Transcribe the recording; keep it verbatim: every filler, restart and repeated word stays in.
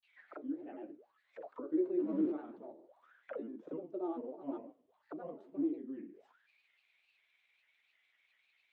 perfectly horizontal, and tilt the model up about twenty degrees.